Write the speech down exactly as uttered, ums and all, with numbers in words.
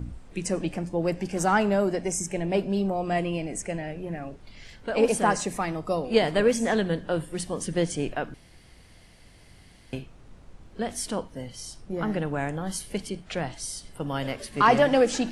be totally comfortable with, because I know that this is going to make me more money and it's going to, you know, but also, if that's your final goal. Yeah, there is an element of responsibility. Uh, let's stop this. Yeah. I'm going to wear a nice fitted dress for my next video. I don't know if she